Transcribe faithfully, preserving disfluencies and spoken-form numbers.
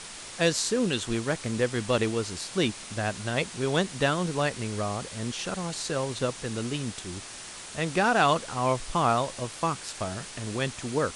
As soon as we reckoned everybody was asleep that night, we went down to Lightning Rod and shut ourselves up in the lean-to, and got out our pile of foxfire and went to work.